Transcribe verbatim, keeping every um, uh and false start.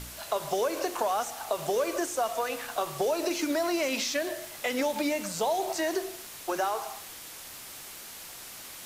Avoid the cross, avoid the suffering, avoid the humiliation, and you'll be exalted without